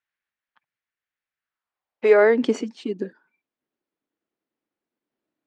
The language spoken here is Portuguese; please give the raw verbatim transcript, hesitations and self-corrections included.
Pior em que sentido?